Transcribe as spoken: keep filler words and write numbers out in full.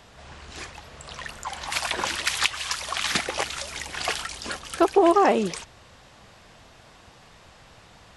Good boy.